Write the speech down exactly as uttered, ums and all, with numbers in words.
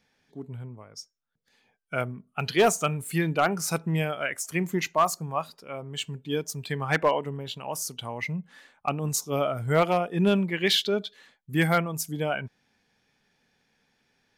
Guten Hinweis. Ähm, Andreas, dann vielen Dank. Es hat mir äh, extrem viel Spaß gemacht, äh, mich mit dir zum Thema Hyperautomation auszutauschen. An unsere äh, HörerInnen gerichtet. Wir hören uns wieder in